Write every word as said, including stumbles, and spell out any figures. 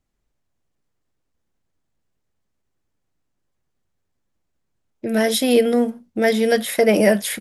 Imagino, imagino a diferença,